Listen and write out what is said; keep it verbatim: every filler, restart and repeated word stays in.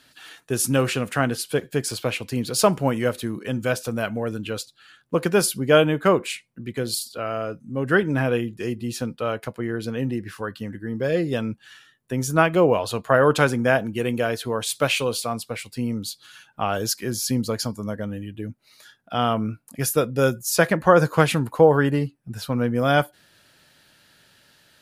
this notion of trying to sp- fix the special teams. At some point, you have to invest in that more than just look at this. We got a new coach because uh, Mo Drayton had a, a decent uh, couple years in Indy before he came to Green Bay, and things did not go well. So prioritizing that and getting guys who are specialists on special teams uh, is, is seems like something they're going to need to do. Um, I guess the, the second part of the question from Cole Reedy, this one made me laugh.